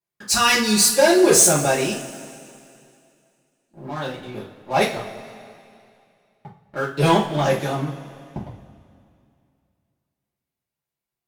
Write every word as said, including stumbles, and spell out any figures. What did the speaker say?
Time you spend with somebody, the more that you like them or don't like them,